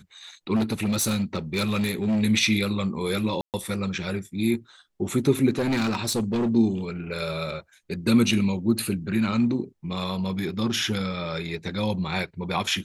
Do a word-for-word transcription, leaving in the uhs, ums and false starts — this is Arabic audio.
تقول للطفل مثلا طب يلا نقوم نمشي، يلا يلا اقف، يلا مش عارف ايه. وفي طفل تاني على حسب برضو ال- الدمج اللي موجود في البرين عنده، ما ما بيقدرش آه، يتجاوب معاك، ما بيعرفش